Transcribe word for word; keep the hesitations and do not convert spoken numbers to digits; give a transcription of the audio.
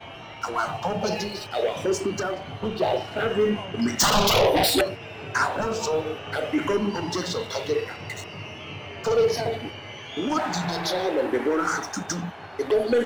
our properties, our hospitals, which are serving the majority of Islam, are also have become objects of target practice. For example, what did the trial of Deborah have to do? The government